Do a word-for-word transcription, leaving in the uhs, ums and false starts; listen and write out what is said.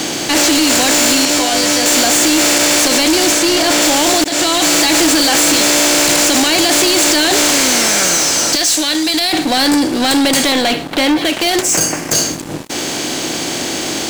actually what we call it as lassi. So when you see a foam on the top, that is a lassi. So my lassi is done. Just one minute, one one minute and like ten seconds.